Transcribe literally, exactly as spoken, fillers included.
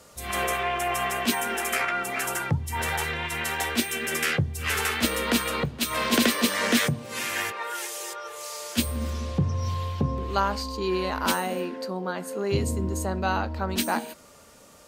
Last year I tore my soleus in December coming back